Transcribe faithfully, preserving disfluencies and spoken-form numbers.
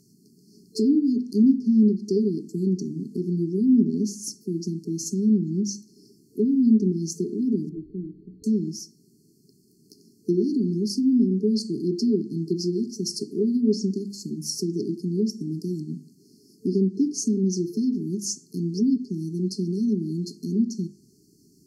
Do you add any kind of data at random, even your random lists, for example synonyms, or randomize the order you connect with those? The add-on also remembers what you do and gives you access to all your recent actions so that you can use them again. You can pick some as your favorites and reapply them to another range anytime.